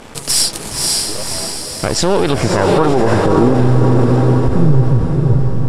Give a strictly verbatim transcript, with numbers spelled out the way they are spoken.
Right, so what are we looking for? What are we looking for?